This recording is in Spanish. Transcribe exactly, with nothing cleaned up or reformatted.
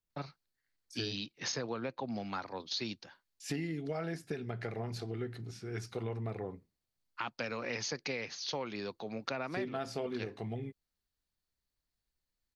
Sí. y se vuelve como marroncita. Sí, igual este el macarrón se vuelve que pues, es color marrón. Ah, pero ese que es sólido como un Sí, caramelo. más Ok. sólido, como un